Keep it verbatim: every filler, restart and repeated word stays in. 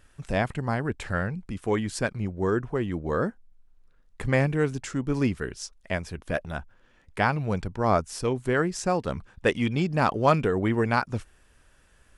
After my return, before you sent me word where you were? Commander of the true believers, answered Fetnah, Ganem went abroad so very seldom that you need not wonder we were not the